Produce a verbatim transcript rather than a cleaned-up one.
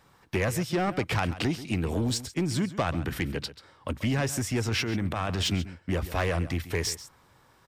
der sich ja bekanntlich in Rust in Südbaden befindet. Und wie heißt es hier so schön im Badischen? Wir feiern die Fest.